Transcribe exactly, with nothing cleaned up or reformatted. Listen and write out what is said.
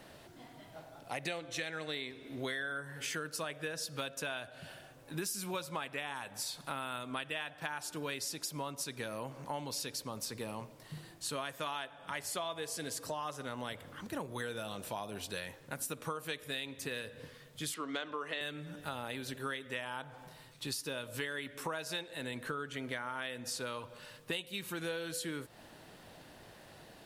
I don't generally wear shirts like this, but uh, this was my dad's. Uh, my dad passed away six months ago, almost six months ago. So I thought, I saw this in his closet, and I'm like, I'm going to wear that on Father's Day. That's the perfect thing to just remember him. Uh, he was a great dad. Just a very present and encouraging guy. And so thank you for those who have